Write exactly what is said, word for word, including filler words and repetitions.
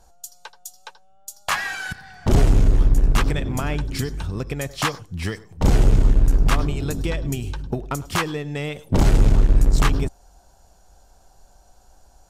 Looking at my drip, looking at your drip. Mommy, look at me, oh, I'm killing it. Swinging.